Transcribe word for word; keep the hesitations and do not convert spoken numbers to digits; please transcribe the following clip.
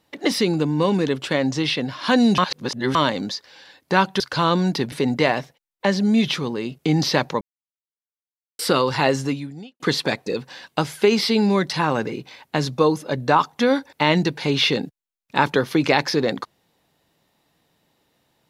Witnessing the moment of transition hundreds of times, doctors come to life and death as mutually inseparable. Also has the unique perspective of facing mortality as both a doctor and a patient after a freak accident.